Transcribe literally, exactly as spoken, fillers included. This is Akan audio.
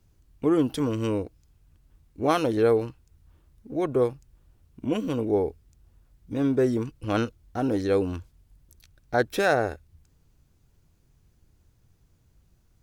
Morentum ho. Wano yerew. Wodo muhun wo membayim hon ano yerew mu. Atwa